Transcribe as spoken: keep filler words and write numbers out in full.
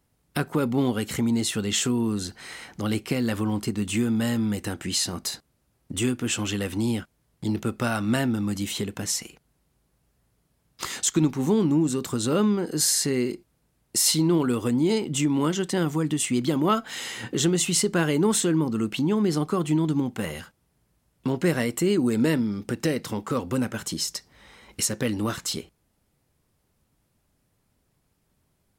À quoi bon récriminer sur des choses dans lesquelles la volonté de Dieu même est impuissante? Dieu peut changer l'avenir, il ne peut pas même modifier le passé. Ce que nous pouvons, nous autres hommes, c'est, sinon le renier, du moins jeter un voile dessus. Eh bien moi, je me suis séparé non seulement de l'opinion, mais encore du nom de mon père. Mon père a été, ou est même peut-être encore bonapartiste, et s'appelle Noirtier.